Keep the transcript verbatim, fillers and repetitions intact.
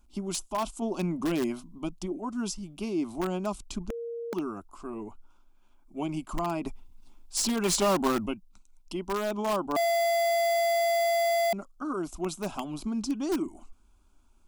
He was thoughtful and grave, but the orders he gave were enough to bewilder a crew. When he cried, "Steer to starboard, but keep her at larboard," what on earth was the helmsman to do?